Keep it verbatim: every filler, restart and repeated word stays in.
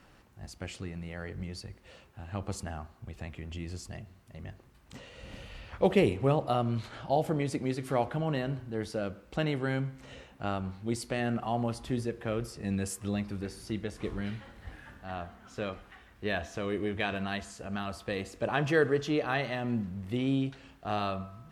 especially in the area of music. Uh, help us now. We thank you in Jesus' name. Amen. Okay, well, um, All for Music, Music for All. Come on in. There's uh, plenty of room. Um, we span almost two zip codes in this the length of this Seabiscuit room. Uh, so, yeah, so we, we've got a nice amount of space. But I'm Jared Ritchie. I am the uh,